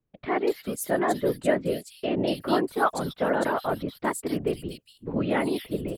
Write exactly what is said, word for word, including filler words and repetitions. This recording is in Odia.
ଏଠାରେ ସୂଚନା ଯୋଗ୍ୟ ଯେ ଏନେ ଘଞ୍ଚ ଅଞ୍ଚଳର ଅଧିଷ୍ଠାତ୍ରୀ ଦେବୀ ଭୂୟାଣୀ ଥିଲେ।